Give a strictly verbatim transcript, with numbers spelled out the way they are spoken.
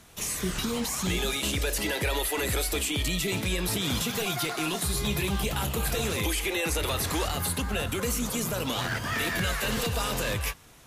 P M C. Nejnovější pecky na gramofonech roztočí D J P M C. Čekají tě i luxusní drinky a koktejly. Puškin jen za dvacku a vstupné do desíti zdarma. Vyp na tento pátek.